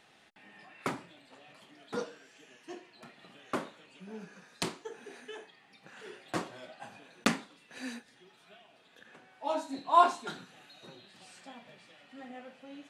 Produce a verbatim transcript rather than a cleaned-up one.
Austin, Austin! Stop it. Can I have it, please?